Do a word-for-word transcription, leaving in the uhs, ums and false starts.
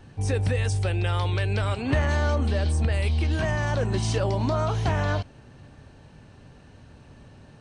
To this phenomenon now, let's make it loud and let's show them all how.